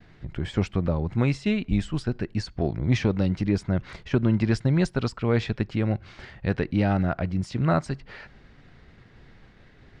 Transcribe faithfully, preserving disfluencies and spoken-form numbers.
То есть все, что да, вот Моисей и Иисус это исполнил. Еще, одна интересная, еще одно интересное место, раскрывающее эту тему, это Иоанна один семнадцать.